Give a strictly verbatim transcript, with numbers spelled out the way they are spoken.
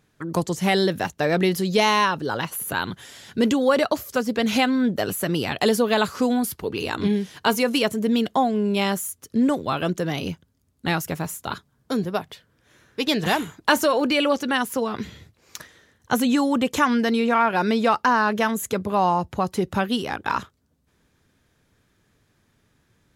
gått åt helvete och jag har blivit så jävla ledsen. Men då är det ofta typ en händelse mer, eller så relationsproblem. Mm. Alltså jag vet inte, min ångest når inte mig när jag ska festa. Underbart. Vilken dröm. Alltså, och det låter med så... Alltså jo, det kan den ju göra, men jag är ganska bra på att typ parera.